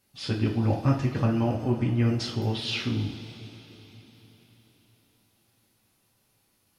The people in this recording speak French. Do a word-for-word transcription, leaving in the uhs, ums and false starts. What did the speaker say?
se déroulant intégralement au Binion's Horseshoe.